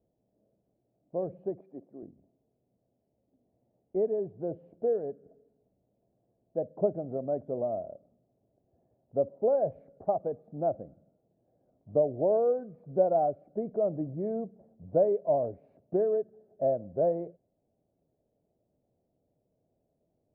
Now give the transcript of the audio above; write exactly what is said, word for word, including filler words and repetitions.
Verse sixty-three. It is the Spirit that quickens or makes alive. The flesh profits nothing. The words that I speak unto you, they are spirit and they